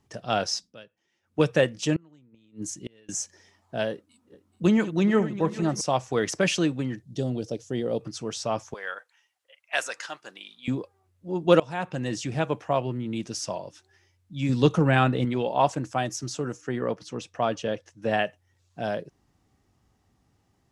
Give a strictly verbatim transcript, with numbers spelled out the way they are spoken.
to us. But what that generally means is uh, when you're when you're working on software, especially when you're dealing with like free or open source software, as a company, you what'll happen is you have a problem you need to solve. You look around and you will often find some sort of free or open source project that uh,